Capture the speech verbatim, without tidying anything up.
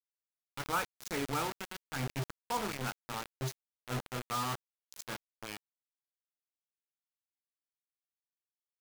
I'd like to say well done and thank you for following that guidance over the last seven years.